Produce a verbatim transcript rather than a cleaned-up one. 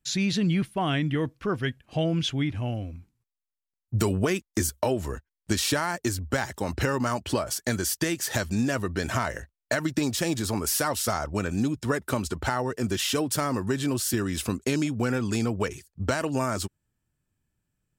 season you find your perfect home sweet home. The wait is over. The Chi is back on Paramount Plus, and the stakes have never been higher. Everything changes on the South Side when a new threat comes to power in the Showtime original series from Emmy winner Lena Waithe. Battle lines